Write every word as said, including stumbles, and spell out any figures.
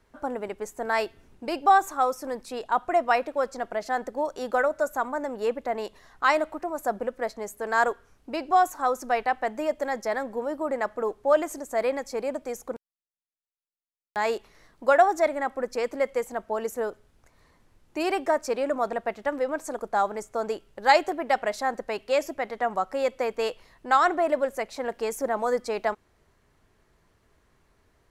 పనులు వినిపిస్తున్నాయి. Big boss house నుంచి అప్పుడే బయటకు వచ్చిన ప్రశాంత్కు ఈ గొడవతో సంబంధం ఏమిటని ఆయన కుటుంబ సభ్యులు ప్రశ్నిస్తున్నారు. బిగ్ బాస్ హౌస్ బయట పెద్ద ఎత్తున జనం గుమిగూడినప్పుడు పోలీసులు సరైన చర్యలు తీసుకున్నాయి. గొడవ జరిగినప్పుడు చేతులెత్తేసిన పోలీసులు తీరిగ్గా చర్యలు మొదలుపెట్టడం విమర్శలకు తావునిస్తోంది. రైతు బిడ్డ ప్రశాంత్పై కేసు పెట్టడం ఒక ఎత్తైతే నాన్ బెయిలబుల్ సెక్షన్లో కేసు నమోదు చేయటం